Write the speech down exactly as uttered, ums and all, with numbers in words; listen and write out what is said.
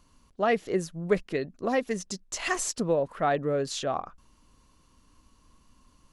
"Life is wicked, life is detestable," cried Rose Shaw.